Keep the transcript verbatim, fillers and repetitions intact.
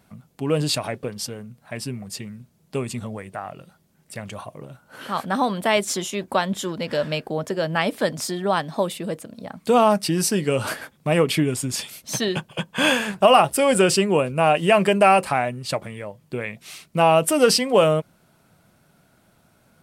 不论是小孩本身还是母亲都已经很伟大了，这样就好了。好，然后我们再持续关注那个美国这个奶粉之乱后续会怎么样。对啊，其实是一个蛮有趣的事情。是好啦，最后一则新闻，那一样跟大家谈小朋友。对，那这则新闻